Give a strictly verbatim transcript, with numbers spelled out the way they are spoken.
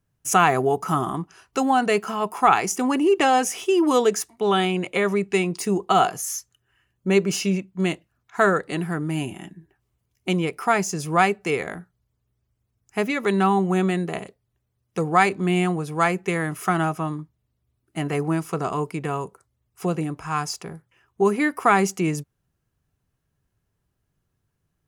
Messiah will come, the one they call Christ. And when he does, he will explain everything to us. Maybe she meant her and her man. And yet Christ is right there. Have you ever known women that the right man was right there in front of them and they went for the okie doke, for the imposter? Well, here Christ is.